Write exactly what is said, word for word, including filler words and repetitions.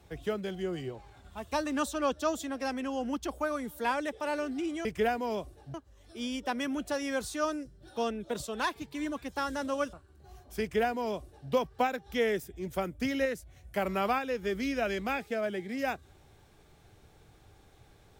Región del Biobío. Alcalde, no solo show, sino que también hubo muchos juegos inflables para los niños. Y creamos... Y también mucha diversión con personajes que vimos que estaban dando vueltas. Sí, creamos dos parques infantiles, carnavales de vida, de magia, de alegría.